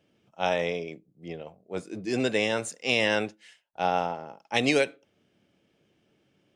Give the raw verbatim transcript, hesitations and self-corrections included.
I, you know, was in the dance, and uh, I knew it